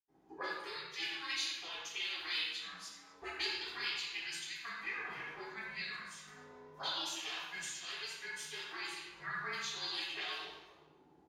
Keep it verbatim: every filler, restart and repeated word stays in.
Welcome to Generation Bobtail Rangers. We've been in the ranging industry for nearly one hundred years. Almost half this time has been spent raising our rich lily cattle.